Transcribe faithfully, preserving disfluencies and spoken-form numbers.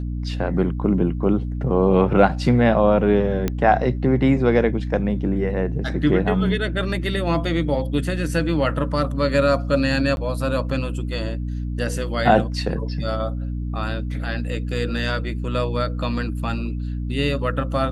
अच्छा, बिल्कुल बिल्कुल। तो रांची में और अ, क्या एक्टिविटीज वगैरह कुछ करने के लिए है, जैसे कि एक्टिविटी हम। वगैरह करने के लिए वहाँ पे भी बहुत कुछ है, जैसे अभी वाटर पार्क वगैरह आपका नया नया बहुत सारे ओपन हो चुके हैं, जैसे वाइल्ड अच्छा हो अच्छा। गया, एंड एक नया भी खुला हुआ है कम एंड फन। ये वाटर पार्क